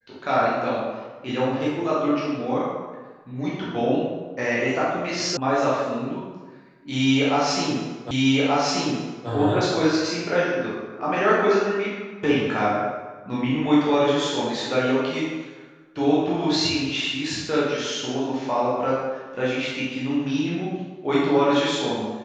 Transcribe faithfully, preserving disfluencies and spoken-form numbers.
Cara, então, ele é um regulador de humor muito bom. É, ele tá começando mais a fundo. E assim, e assim, Aham. outras coisas que sempre ajudam. A melhor coisa é dormir bem, cara. No mínimo oito horas de sono. Isso daí é o que todo cientista de sono fala para a gente ter que, no mínimo, oito horas de sono.